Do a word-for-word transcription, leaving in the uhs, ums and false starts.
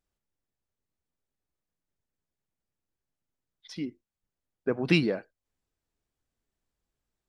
Sí, de putilla.